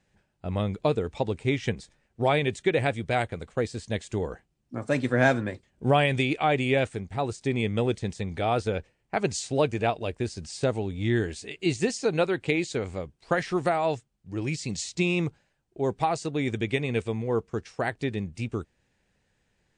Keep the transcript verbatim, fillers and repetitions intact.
among other publications. Ryan, it's good to have you back on The Crisis Next Door. Well, thank you for having me. Ryan, the I D F and Palestinian militants in Gaza haven't slugged it out like this in several years. Is this another case of a pressure valve releasing steam, or possibly the beginning of a more protracted and deeper